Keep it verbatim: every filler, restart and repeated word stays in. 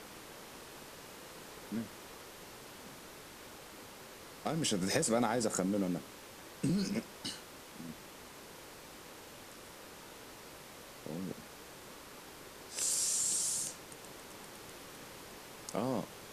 مم. اه مش هتتحسب، انا عايز اخمنه انا. اه